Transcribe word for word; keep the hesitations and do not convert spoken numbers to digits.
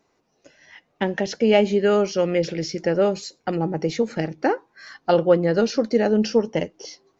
En cas que hi hagi dos o més licitadors amb la mateixa oferta, el guanyador sortirà d'un sorteig.